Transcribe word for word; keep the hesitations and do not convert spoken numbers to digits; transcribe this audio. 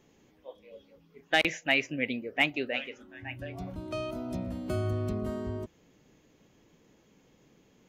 Okay, okay, okay. Nice, nice meeting you. Thank you, thank you so much. Thank you.